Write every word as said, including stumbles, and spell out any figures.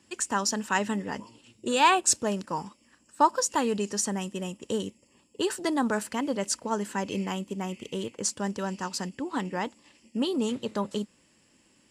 six thousand five hundred. I-explain ko. Focus tayo dito sa nineteen ninety-eight. If the number of candidates qualified in nineteen ninety-eight is twenty-one thousand two hundred, meaning itong